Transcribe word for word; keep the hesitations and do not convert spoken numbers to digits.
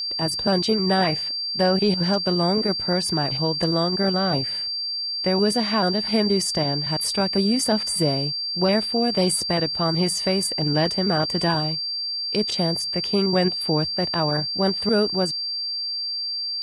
as plunging knife, though he who held the longer purse might hold the longer life. There was a hound of Hindustan had struck a Yusufzai, wherefore they sped upon his face and led him out to die. It chanced the king went forth that hour when throat was